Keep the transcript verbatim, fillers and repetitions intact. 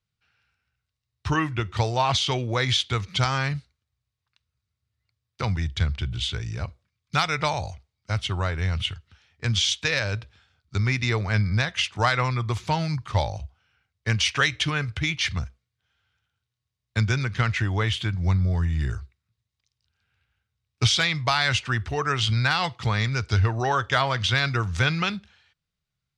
proved a colossal waste of time? Don't be tempted to say yep. Not at all. That's the right answer. Instead, the media went next right onto the phone call and straight to impeachment. And then the country wasted one more year. The same biased reporters now claim that the heroic Alexander Vindman